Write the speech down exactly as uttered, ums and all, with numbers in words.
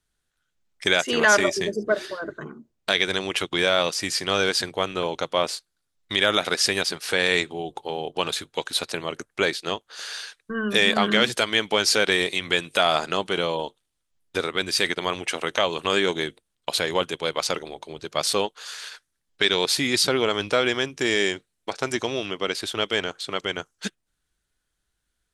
Qué Sí, lástima, la sí, verdad sí. que es súper fuerte. Hay que tener mucho cuidado, sí, si no, de vez en cuando capaz mirar las reseñas en Facebook o, bueno, si vos que usaste el Marketplace, ¿no? Eh, aunque a Ujú. veces también pueden ser eh, inventadas, ¿no? Pero de repente sí hay que tomar muchos recaudos. No digo que, o sea, igual te puede pasar como, como te pasó, pero sí, es algo lamentablemente bastante común, me parece, es una pena, es una pena.